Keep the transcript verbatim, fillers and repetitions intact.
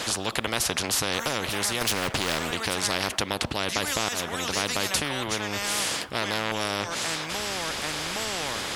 just look at a message and say, oh, here's the engine R P M, because I have to multiply it by five and divide by two, and, well, now, uh...